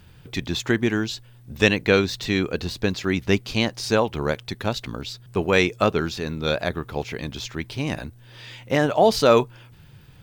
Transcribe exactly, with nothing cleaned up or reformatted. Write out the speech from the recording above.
to distributors, then it goes to a dispensary. They can't sell direct to customers the way others in the agriculture industry can. And also,